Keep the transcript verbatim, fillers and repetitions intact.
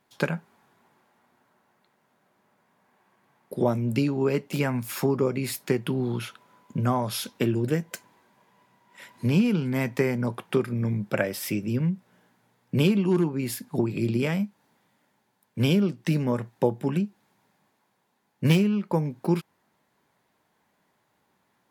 nostra, quan diu etiam furoris tetuus nos eludet, nihil nete nocturnum praesidium, nihil urbis vigiliae, nihil timor populi, nihil concursus